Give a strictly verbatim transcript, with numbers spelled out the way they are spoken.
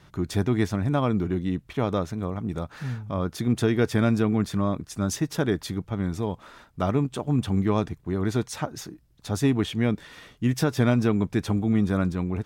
그 제도 개선을 해나가는 노력이 필요하다 생각을 합니다. 음. 어, 지금 저희가 재난지원금을 지난, 지난 세 차례 지급하면서 나름 조금 정교화됐고요. 그래서 차, 자세히 보시면 일 차 재난지원금 때 전국민 재난지원금을